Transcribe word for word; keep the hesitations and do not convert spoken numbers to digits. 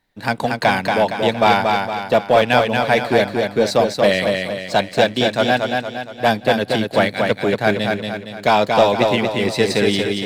ทางโครงการบอกเพียงว่าจะปล่อยน้ำลงท้ายเขื่อนเพื่อซ่อมแซมสั่นเขื่อนดีเท่านั้นดังเจ้าหน้าที่แขวงอัตตปือท่านหนึ่งกล่าวต่อวิทยุเอเชียเสรี